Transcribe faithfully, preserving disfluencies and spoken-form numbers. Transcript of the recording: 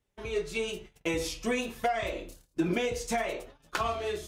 Me a G and Street Fame, the mixtape coming.